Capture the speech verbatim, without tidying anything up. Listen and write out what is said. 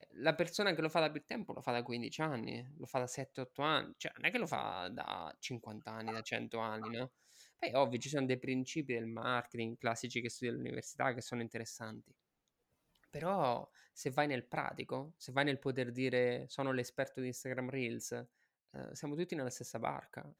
la persona che lo fa da più tempo lo fa da quindici anni, lo fa da sette otto anni, cioè non è che lo fa da cinquanta anni, da cento anni, no? Poi ovvio ci sono dei principi del marketing classici che studi all'università che sono interessanti. Però se vai nel pratico, se vai nel poter dire sono l'esperto di Instagram Reels, eh, siamo tutti nella stessa barca.